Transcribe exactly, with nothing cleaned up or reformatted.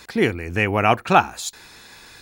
Clearly they were outclassed.